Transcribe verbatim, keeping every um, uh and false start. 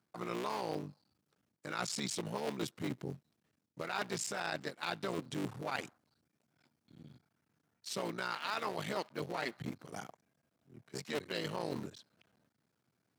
driving along and I see some homeless people, but I decide that I don't do white. So now I don't help the white people out. Skip ain't homeless.